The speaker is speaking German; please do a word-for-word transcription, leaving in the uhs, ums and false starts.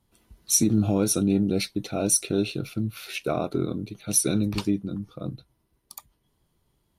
Sieben Häuser neben der Spitalskirche, fünf Stadel und die Kaserne gerieten in Brand.